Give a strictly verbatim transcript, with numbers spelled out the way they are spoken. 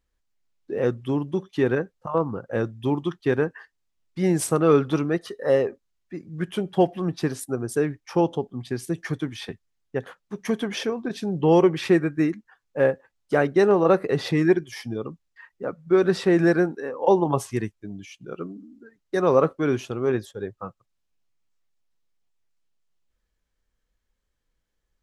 E, durduk yere, tamam mı? E, durduk yere bir insanı öldürmek e, bir- bütün toplum içerisinde, mesela çoğu toplum içerisinde kötü bir şey. Yani bu kötü bir şey olduğu için doğru bir şey de değil. E, Yani genel olarak e, şeyleri düşünüyorum. Ya böyle şeylerin e, olmaması gerektiğini düşünüyorum. Genel olarak böyle düşünüyorum. Öyle söyleyeyim kanka.